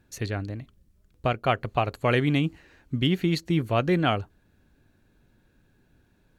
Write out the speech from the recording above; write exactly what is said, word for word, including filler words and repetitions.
ਸੇ ਜਾਂਦੇ ਨੇ, ਪਰ ਘੱਟ ਭਾਰਤ ਵਾਲੇ ਵੀ ਨਹੀਂ। ਵੀਹ ਫੀਸਦੀ ਵਾਧੇ ਨਾਲ